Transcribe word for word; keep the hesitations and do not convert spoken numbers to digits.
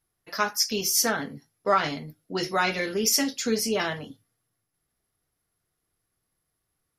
Kotsky's son, Brian, with writer Lisa Trusiani.